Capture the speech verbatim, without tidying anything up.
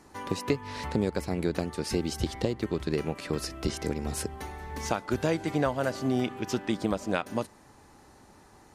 として富岡産業団地を整備していきたいということで目標を設定しております。さあ具体的なお話に移っていきますが、ま